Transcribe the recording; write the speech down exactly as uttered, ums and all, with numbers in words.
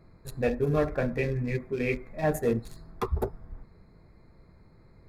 that do not contain nucleic acids.